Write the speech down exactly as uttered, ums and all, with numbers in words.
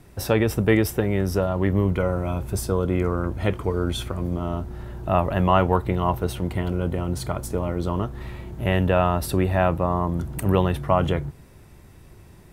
So I guess the biggest thing is uh, we've moved our uh, facility or headquarters from, uh, uh, and my working office from Canada down to Scottsdale, Arizona. And uh, so we have um, a real nice project.